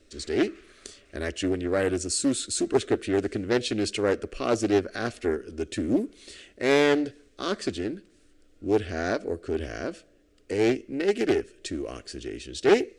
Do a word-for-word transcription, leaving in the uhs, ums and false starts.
just eight. And actually, when you write it as a su superscript here, the convention is to write the positive after the two. And oxygen would have, or could have, a negative two oxidation state.